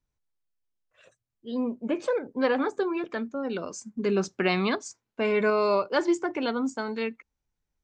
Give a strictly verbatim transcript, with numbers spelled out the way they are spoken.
Mm, De hecho, de verdad no estoy muy al tanto de los, de los premios, pero ¿has visto que la Adam Sandler